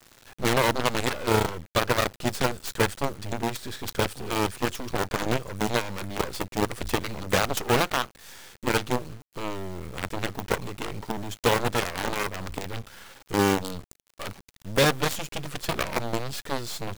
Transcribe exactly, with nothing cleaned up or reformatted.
Nogle af dem har man her, øh, Bhagavad Gita skriftet, de hinduistiske skrifter, øh, flere tusind år gamle, og vidner om, at vi altså dyrker fortællingen om verdens undergang i religion. Øh, har den her guddommelige gennem kunne stoppe der og Armageddon. Øh, hvad, hvad synes du, de fortæller om menneskets